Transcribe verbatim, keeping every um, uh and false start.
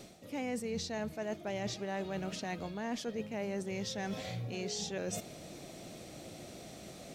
helyezésem, fedettpályás világbajnokságon második helyezésem, és